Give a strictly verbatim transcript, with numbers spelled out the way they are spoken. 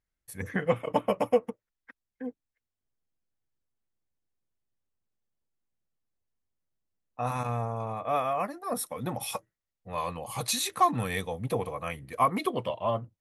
ですね。あーあ、あれなんですかでも、は、あの、はちじかんの映画を見たことがないんで、あ、見たことある。